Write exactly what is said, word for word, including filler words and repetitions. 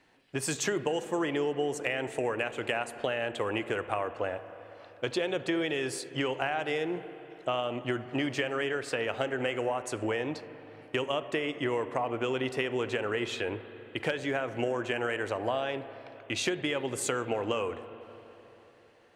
This is true both for renewables and for a natural gas plant or a nuclear power plant. What you end up doing is you'll add in um, your new generator, say one hundred megawatts of wind. You'll update your probability table of generation. Because you have more generators online, you should be able to serve more load.